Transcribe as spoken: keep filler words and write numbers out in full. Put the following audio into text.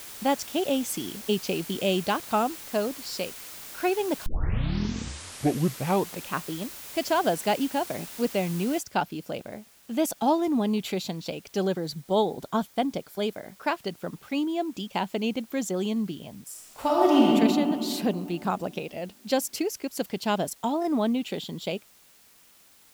That's K A C H A V A dot com, code SHAKE. Craving the but without the caffeine? Ka'Chava's got you covered with their newest coffee flavor. This all-in-one nutrition shake delivers bold, authentic flavor, crafted from premium decaffeinated Brazilian beans. Quality nutrition shouldn't be complicated. Just two scoops of Ka'Chava's all-in-one nutrition shake,